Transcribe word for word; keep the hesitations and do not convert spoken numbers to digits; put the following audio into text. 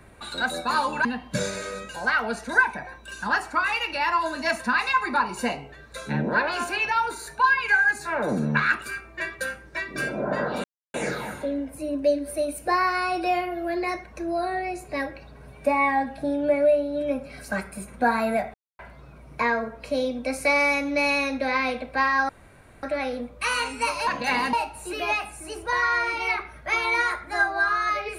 The spout. Well, that was terrific. Now let's try it again, only this time everybody sing. And let me see those spiders. Ah. Incy Bincy Spider went up toward a spout. Down came the rain and watched the spider. Out came the sun and dried the power rain. And the Betsy Betsy Spider ran up the water.